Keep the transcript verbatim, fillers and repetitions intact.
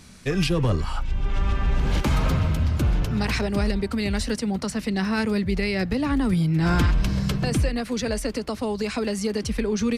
الجبل. مرحبا واهلا بكم لنشرة منتصف النهار، والبداية بالعناوين. استئناف جلسات التفاوض حول الزيادة في الأجور